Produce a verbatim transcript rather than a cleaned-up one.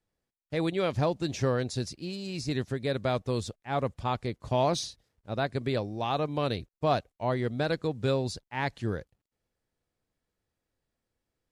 Hey, when you have health insurance, it's easy to forget about those out-of-pocket costs. Now, that can be a lot of money, but are your medical bills accurate?